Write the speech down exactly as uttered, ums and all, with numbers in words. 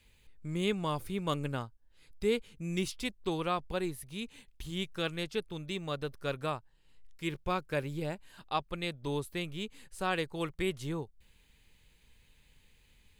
में माफी मंग्गनां ते निश्चत तौरा पर इसगी ठीक करने च तुं'दी मदद करगा। कृपा करियै अपने दोस्तें गी साढ़े कोल भेजेओ।